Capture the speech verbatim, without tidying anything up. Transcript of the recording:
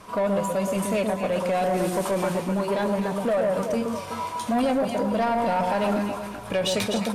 Conde, soy sincera, pero hay que darle un poco más, muy grandes las flores. Estoy muy acostumbrada a trabajar en proyectos